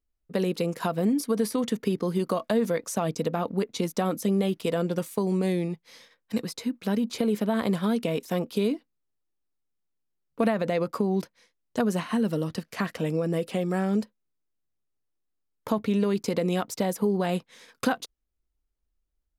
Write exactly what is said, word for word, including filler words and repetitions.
believed in covens were the sort of people who got overexcited about witches dancing naked under the full moon, and it was too bloody chilly for that in Highgate, thank you. Whatever they were called, there was a hell of a lot of cackling when they came round. Poppy loitered in the upstairs hallway, clutched